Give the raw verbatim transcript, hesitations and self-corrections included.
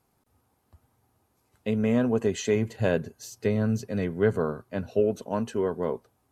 A man with a shaved head stands in a river and holds onto a rope.